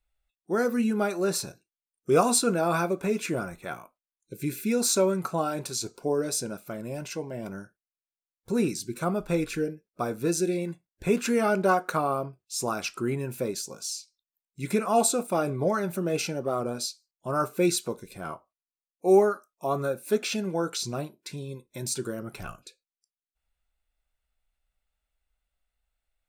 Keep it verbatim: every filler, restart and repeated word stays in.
wherever you might listen. We also now have a Patreon account. If you feel so inclined to support us in a financial manner, please become a patron by visiting patreon.com slash green and faceless. You can also find more information about us on our Facebook account or on the Fiction Works nineteen Instagram account.